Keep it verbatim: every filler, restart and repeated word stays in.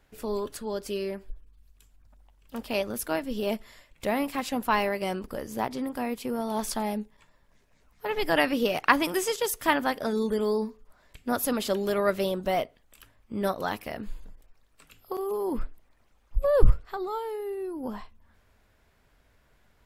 fall towards you. Okay, let's go over here. Don't catch on fire again because that didn't go too well last time. What have we got over here? I think this is just kind of like a little, not so much a little ravine, but not like a... Ooh. Woo. Hello.